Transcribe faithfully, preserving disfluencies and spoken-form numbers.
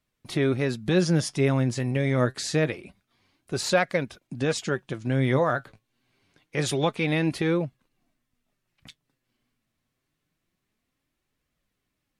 to his business dealings in New York City. The second district of New York is looking into